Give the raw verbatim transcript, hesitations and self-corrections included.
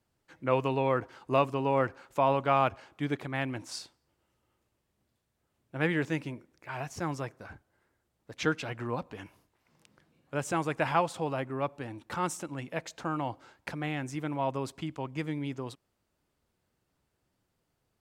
Know the Lord, love the Lord, follow God, do the commandments. Now maybe you're thinking, God, that sounds like the, the church I grew up in. That sounds like the household I grew up in. Constantly external commands, even while those people giving me those